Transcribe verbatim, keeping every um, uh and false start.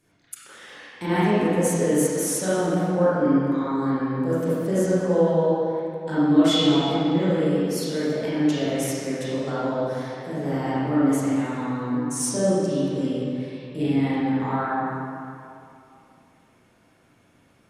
And I think that this is so important on both the physical, emotional, and really sort of energetic spiritual level that we're missing out on so deeply in our